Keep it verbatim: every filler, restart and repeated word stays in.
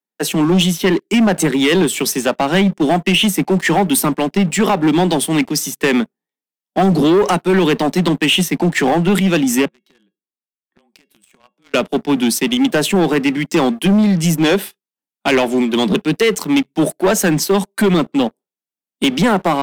logicielle et matérielle sur ses appareils pour empêcher ses concurrents de s'implanter durablement dans son écosystème. En gros, Apple aurait tenté d'empêcher ses concurrents de rivaliser avec elle. L'enquête sur Apple à propos de ces limitations aurait débuté en deux mille dix-neuf. Alors vous me demanderez peut-être, mais pourquoi ça ne sort que maintenant? Eh bien apparemment,